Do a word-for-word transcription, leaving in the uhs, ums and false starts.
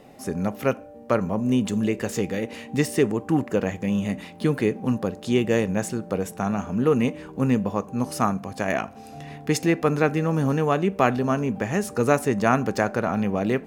से नफरत पर मबनी जुमले कसे गए जिससे वो टूट कर रह गई हैं, क्योंकि उन पर किए गए नस्ल परस्ताना हमलों ने उन्हें बहुत नुकसान पहुंचाया। पिछले पंद्रह दिनों में होने वाली पार्लिमानी बहस गजा से जान बचाकर आने वाले